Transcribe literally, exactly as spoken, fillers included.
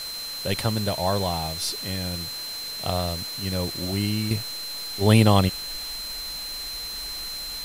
They come into our lives, and um, you know, we lean on each